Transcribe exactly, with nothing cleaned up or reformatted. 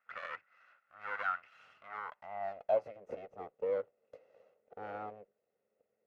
Okay. And go down here. Um, as you can see, it's not there. Um,